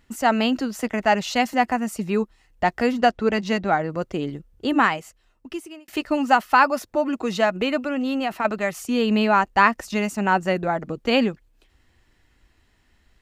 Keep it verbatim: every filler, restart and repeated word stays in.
pronunciamento do secretário-chefe da Casa Civil da candidatura de Eduardo Botelho. E mais, o que significam os afagos públicos de Abílio Brunini e a Fábio Garcia em meio a ataques direcionados a Eduardo Botelho?